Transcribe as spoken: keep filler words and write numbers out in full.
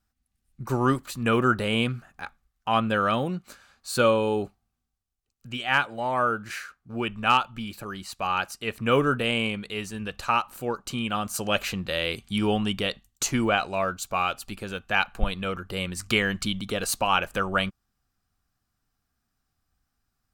grouped Notre Dame on their own. So the at-large would not be three spots. If Notre Dame is in the top fourteen on selection day, you only get two at-large spots, because at that point Notre Dame is guaranteed to get a spot if they're ranked